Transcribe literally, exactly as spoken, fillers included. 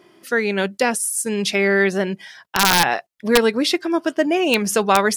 for, you know, desks and chairs. And uh, we were like, we should come up with a name. So while we're